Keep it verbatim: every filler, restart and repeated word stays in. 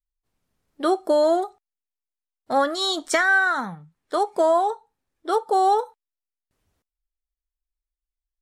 どこ？お兄ちゃん、どこ？どこ？